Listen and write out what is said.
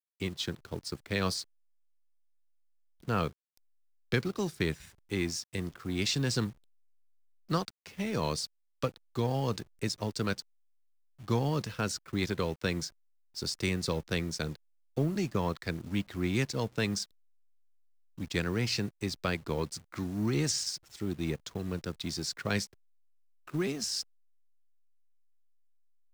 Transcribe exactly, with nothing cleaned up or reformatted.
ancient cults of chaos. Now, biblical faith is in creationism. Not chaos, but God is ultimate. God has created all things, sustains all things, and only God can recreate all things. Regeneration is by God's grace through the atonement of Jesus Christ. Grace